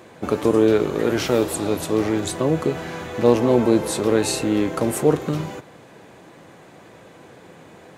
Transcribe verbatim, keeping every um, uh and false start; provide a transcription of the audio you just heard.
которые решают связать свою жизнь с наукой, должно быть в России комфортно,